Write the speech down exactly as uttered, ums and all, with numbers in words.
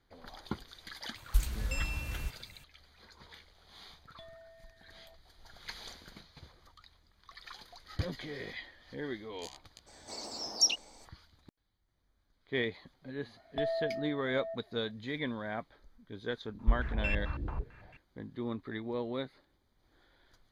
Okay, here we go. Okay, I just I just set Leroy up with the jig and wrap because that's what Mark and I are been doing pretty well with.